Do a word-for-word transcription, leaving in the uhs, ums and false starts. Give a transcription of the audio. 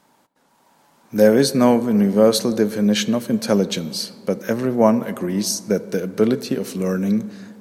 There is no universal definition of intelligence, but everyone agrees that the ability of learning